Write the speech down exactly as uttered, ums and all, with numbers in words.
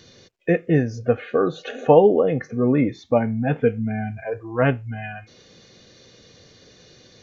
It is the first full-length release by Method Man and Redman.